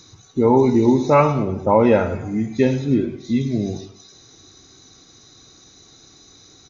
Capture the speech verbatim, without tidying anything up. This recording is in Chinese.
由刘山姆导演与监制，吉姆